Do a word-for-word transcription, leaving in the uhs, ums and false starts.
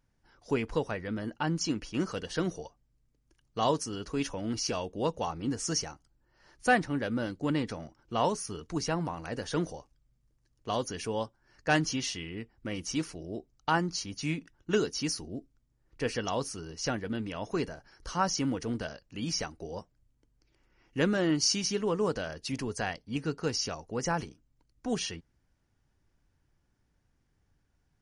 会破坏人们安静平和的生活。老子推崇小国寡民的思想，赞成人们过那种老死不相往来的生活。老子说：甘其食，美其服，安其居，乐其俗。这是老子向人们描绘的他心目中的理想国。人们稀稀落落地居住在一个个小国家里，不使